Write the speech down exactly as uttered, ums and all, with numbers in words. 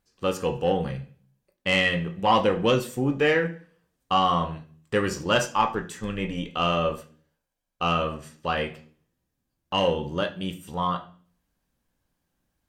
let's go bowling. And while there was food there, um, there was less opportunity of, of like, oh, let me flaunt